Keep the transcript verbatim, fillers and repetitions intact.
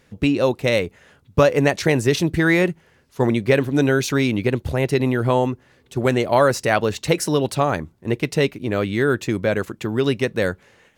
be okay. But in that transition period, from when you get them from the nursery and you get them planted in your home to when they are established, takes a little time. And it could take, you know, a year or two better for, to really get there.